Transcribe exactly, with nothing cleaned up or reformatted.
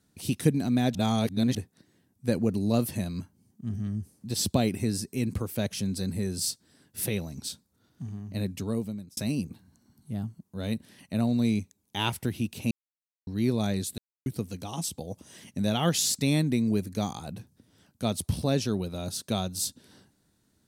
he couldn't imagine a God that would love him mm-hmm. despite his imperfections and his failings. Mm-hmm. And it drove him insane. Yeah. Right? And only after he came to realize the truth of the gospel and that our standing with God, God's pleasure with us, God's